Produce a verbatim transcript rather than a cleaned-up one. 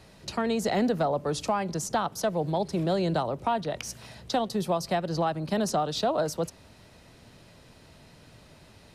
Attorneys and developers trying to stop several multi-million dollar projects. Channel two's Ross Cavett is live in Kennesaw to show us what's